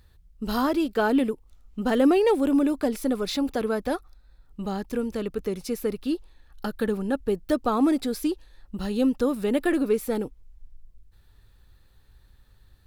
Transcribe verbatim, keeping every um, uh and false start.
భారీ గాలులు, బలమైన ఉరుములు కలిసిన వర్షం తరువాత బాత్రూమ్ తలుపు తెరిచేసరికి అక్కడ ఉన్న పెద్ద పామును చూసి భయంతో వెనకడుగు వేసాను.